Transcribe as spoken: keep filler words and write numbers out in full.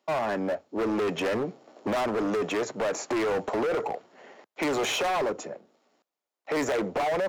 non-religion, non-religious, but still political. He's a charlatan. He's a bona